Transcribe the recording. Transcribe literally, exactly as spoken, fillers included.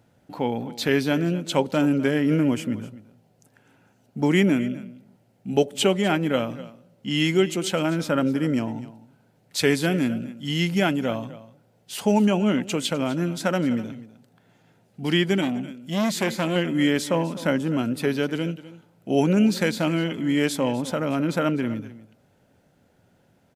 제자는 적다는 데 있는 것입니다. 무리는 목적이 아니라 이익을 쫓아가는 사람들이며 제자는 이익이 아니라 소명을 쫓아가는 사람입니다. 무리들은 이 세상을 위해서 살지만 제자들은 오는 세상을 위해서 살아가는 사람들입니다.